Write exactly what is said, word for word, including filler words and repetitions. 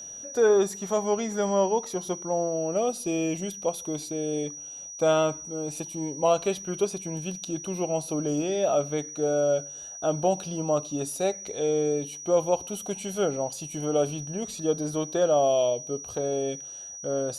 Euh, Ce qui favorise le Maroc sur ce plan-là, c'est juste parce que c'est t'as un- euh, c'est une Marrakech plutôt, c'est une ville qui est toujours ensoleillée avec euh, un bon climat qui est sec et tu peux avoir tout ce que tu veux. Genre si tu veux la vie de luxe, il y a des hôtels à, à peu près euh,